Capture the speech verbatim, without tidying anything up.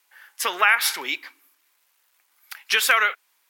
So last week, just out of